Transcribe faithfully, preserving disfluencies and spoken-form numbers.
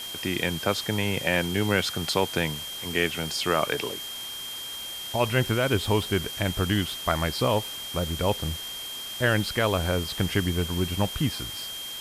in Tuscany and numerous consulting engagements throughout Italy. I'll Drink to That is hosted and produced by myself, Levy Dalton. Aaron Scala has contributed original pieces.